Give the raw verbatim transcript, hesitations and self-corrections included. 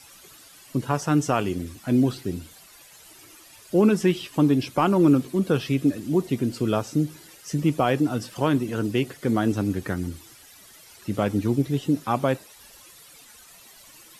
und Hasan Salim, ein Muslim. Ohne sich von den Spannungen und Unterschieden entmutigen zu lassen, sind die beiden als Freunde ihren Weg gemeinsam gegangen. Die beiden Jugendlichen arbeiten